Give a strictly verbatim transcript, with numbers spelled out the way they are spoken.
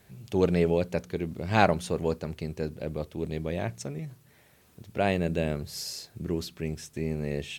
turné volt, tehát körülbelül háromszor voltam kint ebbe a turnéba játszani. Bryan Adams, Bruce Springsteen és